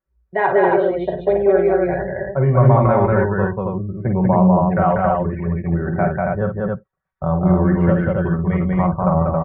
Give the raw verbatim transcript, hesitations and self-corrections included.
that relationship when you were younger? I mean, my mom and I were very close. Single mom, mom, child, child, when we were attached. Yep, yep. Um, we were each other's main confidant.